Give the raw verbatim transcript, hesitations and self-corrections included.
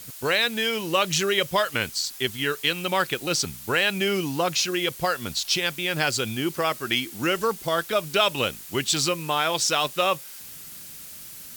Brand new luxury apartments. If you're in the market, listen. Brand new luxury apartments. Champion has a new property, River Park of Dublin, which is a mile south of